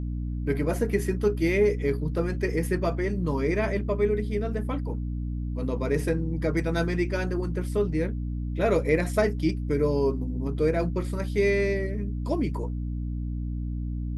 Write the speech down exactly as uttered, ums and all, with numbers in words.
Lo que pasa es que siento que eh, justamente ese papel no era el papel original de Falcon. Cuando aparece en Capitán América and the Winter Soldier, claro, era sidekick, pero en un momento era un personaje cómico.